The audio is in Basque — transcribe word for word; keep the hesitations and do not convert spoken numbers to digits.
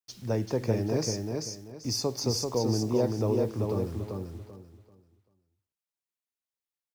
Daitekeenez, izotzezko mendiak daude Plutonen.